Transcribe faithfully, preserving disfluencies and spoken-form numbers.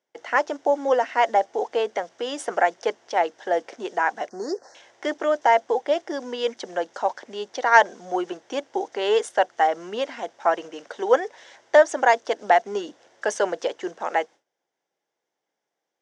ថាចំពោះមូលហេតុដែលពួកគេទាំងពីរសម្រេចចិត្តចែកផ្លូវគ្នាដើរបែបនេះគឺព្រោះតែពួកគេគឺមានចំណុចខុសគ្នាច្រើនមួយវិញទៀតពួកគេសុទ្ធតែមានហេតុផលរៀងៗខ្លួនទើបសម្រេចចិត្តបែបនេះក៏សូមបញ្ជាក់ជូនផងដែរ